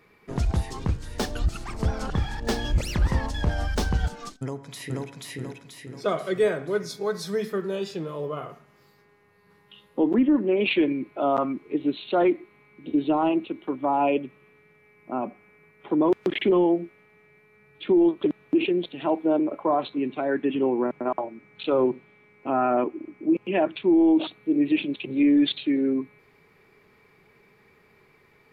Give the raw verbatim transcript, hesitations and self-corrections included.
Lopend vuur, lopend vuur, lopend vuur. So again, what's what's Reverb Nation all about? Well, Reverb Nation um, is a site designed to provide uh, promotional tools and conditions to help them across the entire digital realm. So uh, we have tools that musicians can use to